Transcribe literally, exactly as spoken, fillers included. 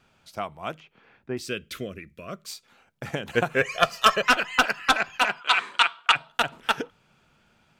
How much? They said twenty bucks. And I